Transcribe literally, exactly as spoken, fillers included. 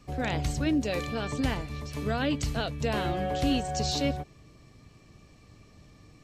Press window plus left, right, up, down keys to shift.